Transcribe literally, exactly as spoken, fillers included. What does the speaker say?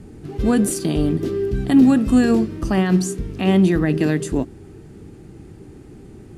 wood stain, and wood glue, clamps, and your regular tool.